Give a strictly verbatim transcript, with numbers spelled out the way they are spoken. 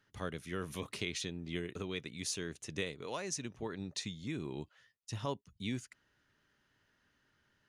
part of your vocation, your the way that you serve today. But why is it important to you to help youth?